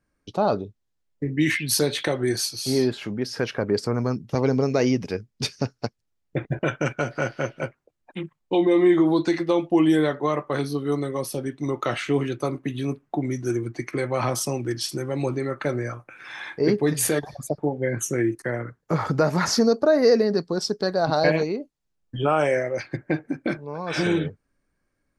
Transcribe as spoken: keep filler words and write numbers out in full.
Ditado? Um bicho de sete cabeças. Isso, o bicho de sete cabeças. Tava lembrando, tava lembrando da Hidra. Ô, meu amigo, eu vou ter que dar um pulinho ali agora para resolver um negócio ali pro meu cachorro. Já tá me pedindo comida ali. Vou ter que levar a ração dele, senão ele vai morder minha canela. Depois a gente Eita, segue essa conversa aí, cara. dá vacina pra ele, hein? Depois você pega a raiva É, aí. já era. Nossa, velho.